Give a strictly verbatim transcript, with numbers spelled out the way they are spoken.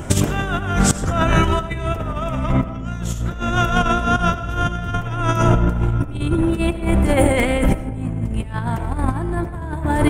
Niye de yanıma var